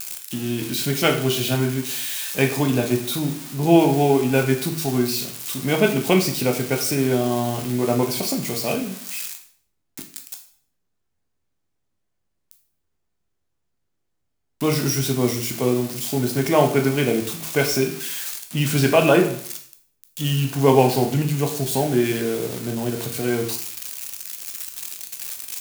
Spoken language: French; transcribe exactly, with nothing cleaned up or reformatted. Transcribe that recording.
Il, ce mec-là, gros, j'ai jamais vu. Eh, gros, il avait tout. Gros, gros, il avait tout pour réussir. Tout. Mais en fait, le problème, c'est qu'il a fait percer un... une... la mauvaise personne, tu vois, ça arrive. Moi, je, je sais pas, je suis pas non plus trop, mais ce mec-là, en vrai de vrai, il avait tout pour percer. Il faisait pas de live. Il pouvait avoir genre deux mille viewers constants, mais, euh, mais non, il a préféré... Euh...